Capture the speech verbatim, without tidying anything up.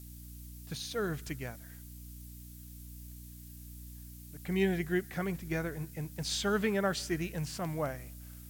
to serve together. The community group coming together and, and, and serving in our city in some way.